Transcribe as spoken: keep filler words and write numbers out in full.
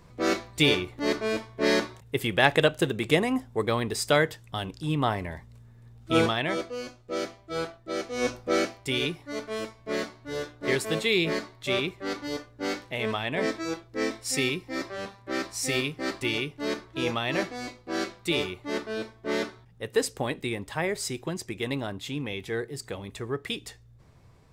D. If you back it up to the beginning, we're going to start on E minor. E minor, D, here's the G, G, A minor, C, C, D, E minor, D. At this point, the entire sequence beginning on G major is going to repeat.